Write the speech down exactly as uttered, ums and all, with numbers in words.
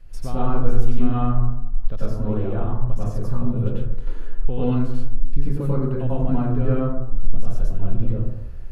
Es war über das Thema das neue Jahr, was jetzt kommen wird. Und diese Folge wird auch mal wieder, was heißt mal wieder,